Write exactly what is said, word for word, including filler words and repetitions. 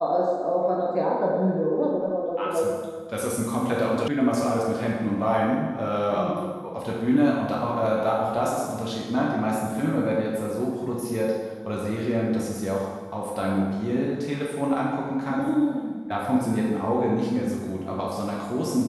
als auf einer Theaterbühne, oder? Wenn man da vielleicht. Absolut. Das ist ein kompletter Unterschied. Bühne machst du alles mit Händen und Beinen äh, Mhm. auf der Bühne und da, äh, da, auch das ist ein Unterschied. Ne? Die meisten Filme werden jetzt so produziert oder Serien, dass du sie auch auf deinem Mobiltelefon angucken kannst. Mhm. Da funktioniert ein Auge nicht mehr so gut, aber auf so einer großen